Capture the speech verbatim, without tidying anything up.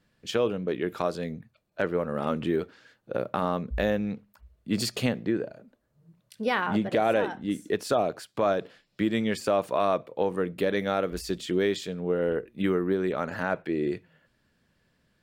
children, but you're causing everyone around you. Uh, um, and you just can't do that. Yeah. You gotta, it sucks. You, it sucks, but beating yourself up over getting out of a situation where you were really unhappy,